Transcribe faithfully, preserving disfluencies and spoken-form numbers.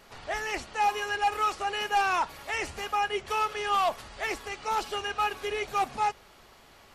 El estadio de la Rosaleda, este manicomio, este coso de Martirico.